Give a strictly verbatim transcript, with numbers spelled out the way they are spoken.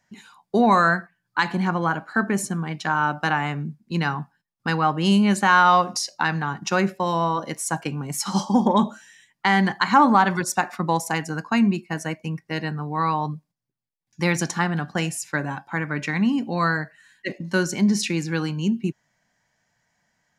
Or I can have a lot of purpose in my job, but I'm, you know, my well-being is out. I'm not joyful. It's sucking my soul. And I have a lot of respect for both sides of the coin, because I think that in the world, there's a time and a place for that part of our journey, or those industries really need people.